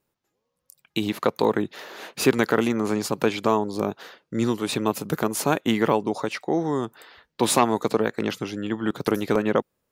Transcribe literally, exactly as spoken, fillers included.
и в которой Северная Каролина занесла тачдаун за минуту семнадцать до конца и играл двухочковую, ту самую, которую я, конечно же, не люблю, которая никогда не работает.